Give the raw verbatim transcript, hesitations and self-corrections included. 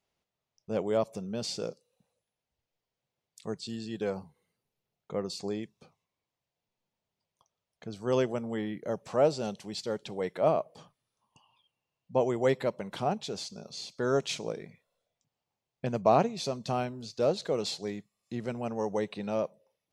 that we often miss it. Or it's easy to go to sleep. Because really when we are present, we start to wake up. But we wake up in consciousness, spiritually. And the body sometimes does go to sleep, even when we're waking up